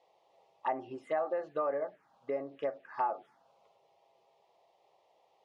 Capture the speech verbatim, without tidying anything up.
And his eldest daughter then kept house.